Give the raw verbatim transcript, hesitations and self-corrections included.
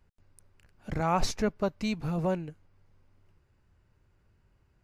Rashtrapati Bhavan